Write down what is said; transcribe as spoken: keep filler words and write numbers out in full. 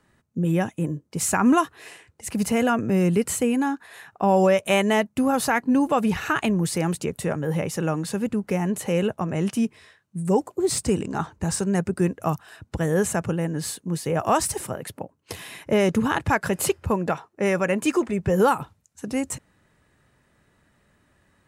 mere end det samler. Det skal vi tale om øh, lidt senere. Og øh, Anna, du har jo sagt, nu hvor vi har en museumsdirektør med her i Salon, så vil du gerne tale om alle de Vogue-udstillinger, der sådan er begyndt at brede sig på landets museer, også til Frederiksborg. Øh, du har et par kritikpunkter, øh, hvordan de kunne blive bedre. Så det